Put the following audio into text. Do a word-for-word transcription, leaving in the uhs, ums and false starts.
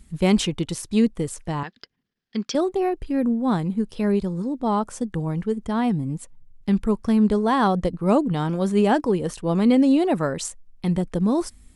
ventured to dispute this fact, until there appeared one who carried a little box adorned with diamonds and proclaimed aloud that Grognon was the ugliest woman in the universe, and that the most